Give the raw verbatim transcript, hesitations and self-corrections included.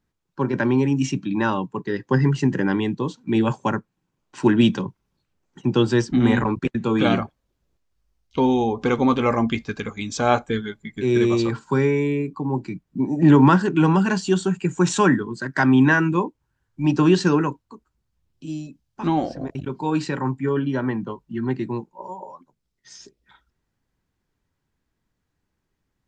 porque también era indisciplinado, porque después de mis entrenamientos me iba a jugar fulbito. Entonces me Mm, rompí el tobillo. claro. Uh, pero ¿cómo te lo rompiste? ¿Te lo guinzaste? ¿Qué, qué- qué- qué te Eh, pasó? fue como que lo más, lo más gracioso es que fue solo, o sea, caminando, mi tobillo se dobló y ¡pa! Se me No. dislocó y se rompió el ligamento. Y yo me quedé como, oh, no puede ser.